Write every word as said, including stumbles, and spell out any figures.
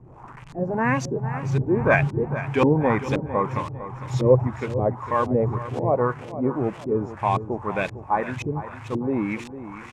as an acid. To do that, it donates that protein. So if you could bicarbonate with water, it will, it is possible for that hydrogen to leave